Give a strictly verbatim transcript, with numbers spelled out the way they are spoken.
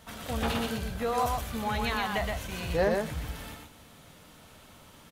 kuning, hijau, semuanya ada sih. Ya.